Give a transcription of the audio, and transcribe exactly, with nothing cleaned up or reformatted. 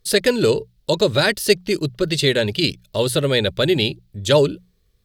సెకన్లో ఒక వాట్ శక్తి ఉత్పత్తి చేయడానికి అవసరమైన పనిని జౌల్